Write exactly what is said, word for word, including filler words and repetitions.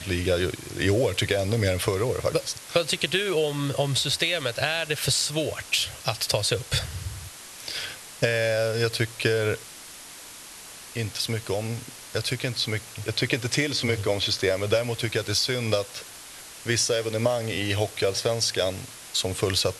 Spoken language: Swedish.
liga i år tycker jag ännu mer än förra året faktiskt. Vad tycker du om, om systemet? Är det för svårt att ta sig upp? Eh, jag tycker inte så mycket om jag tycker inte så mycket jag tycker inte till så mycket om systemet. Däremot tycker jag att det är synd att vissa evenemang i Hockeyallsvenskan som fullsatt